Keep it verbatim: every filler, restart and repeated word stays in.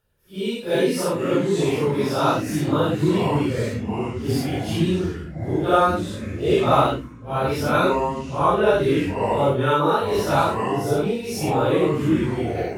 कि कई संप्रभु देशों के साथ सीमा जुड़ी हुई है। इसमें चीन, भूटान, नेपाल, पाकिस्तान, बांग्लादेश और म्यांमार के साथ जमीनी सीमाएं जुड़ी हुई है।